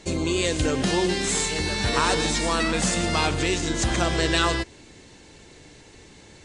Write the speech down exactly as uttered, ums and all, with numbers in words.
Me in the boots, I just wanna see my visions coming out.